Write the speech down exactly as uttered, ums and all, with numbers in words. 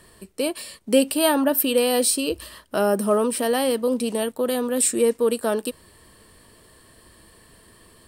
দেখে আমরা ফিরে আসি ধর্মশালায় এবং ডিনার করে আমরা শুয়ে পড়ি, কারণ কি